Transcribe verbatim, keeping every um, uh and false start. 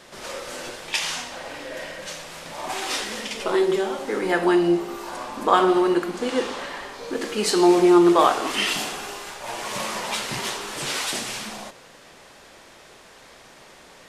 Fine job. Here we have one bottom of the window completed with a piece of molding on the bottom.